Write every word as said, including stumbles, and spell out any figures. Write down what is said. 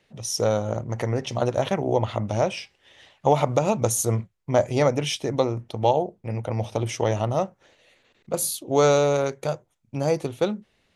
بس آه، ما كملتش معاه للاخر وهو ما حبهاش. هو حبها بس ما هي ما قدرتش تقبل طباعه لانه كان مختلف شويه عنها. بس وكان نهايه الفيلم